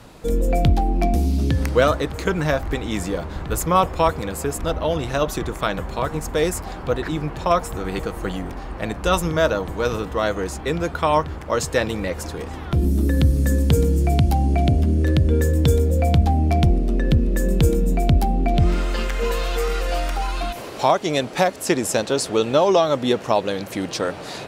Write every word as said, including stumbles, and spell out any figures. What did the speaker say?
Well, it couldn't have been easier. The Smart Parking Assist not only helps you to find a parking space, but it even parks the vehicle for you. And it doesn't matter whether the driver is in the car or standing next to it. Parking in packed city centers will no longer be a problem in future.